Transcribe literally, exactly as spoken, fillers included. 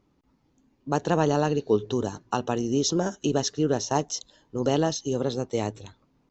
Va treballar a l'agricultura, el periodisme i va escriure assaigs, novel·les i obres de teatre.